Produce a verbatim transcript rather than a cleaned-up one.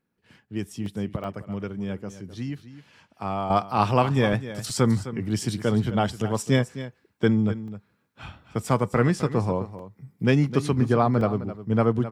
věcí už nevypadá tak moderně, jak asi dřív. A, a hlavně, to, co jsem kdysi říkal na přednášce, tak vlastně ten, ta celá ta premisa toho není to, co my děláme na webu. My na webu